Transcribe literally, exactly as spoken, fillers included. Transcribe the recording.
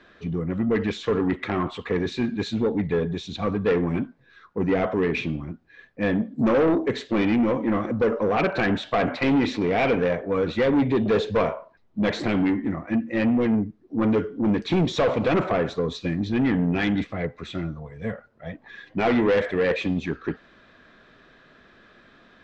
you do, and everybody just sort of recounts, okay, this is this is what we did, this is how the day went, or the operation went, and no explaining, no, you know, but a lot of times spontaneously out of that was, yeah, we did this, but next time we, you know, and and when when the when the team self-identifies those things, then you're ninety-five percent of the way there, right? Now your after actions, your